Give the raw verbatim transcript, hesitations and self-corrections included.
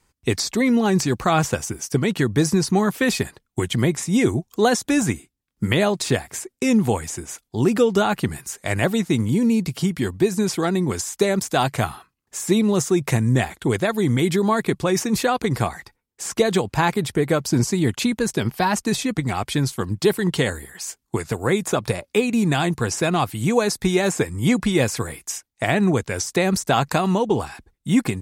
It streamlines your processes to make your business more efficient, which makes you less busy. Mail checks, invoices, legal documents, and everything you need to keep your business running with Stamps dot com. Seamlessly connect with every major marketplace and shopping cart. Schedule package pickups and see your cheapest and fastest shipping options from different carriers, with rates up to eighty-nine percent off U S P S and U P S rates. And with the Stamps dot com mobile app, you can